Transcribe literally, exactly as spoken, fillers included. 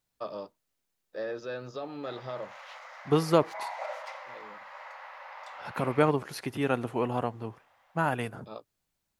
اه اه آه، زي نظام الهرم. بالظبط. ايوه. كانوا بياخدوا فلوس كتيرة اللي فوق الهرم دول. ما علينا. اه